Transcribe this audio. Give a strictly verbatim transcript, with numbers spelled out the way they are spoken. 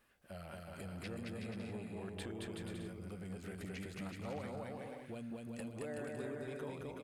uh, in Germany in World War Two, living as refugees, not knowing when, when and where they go.